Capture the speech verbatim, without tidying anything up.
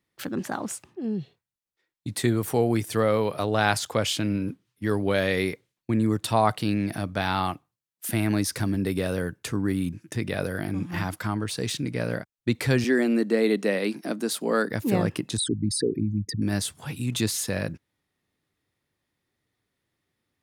for themselves. Mm. You two, before we throw a last question your way, when you were talking about families coming together to read together and mm-hmm. have conversation together, because you're in the day-to-day of this work, I feel yeah. like it just would be so easy to miss what you just said.